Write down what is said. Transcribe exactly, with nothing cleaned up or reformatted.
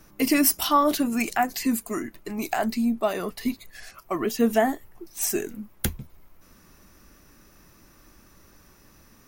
It is part of the active group in the antibiotic oritavancin.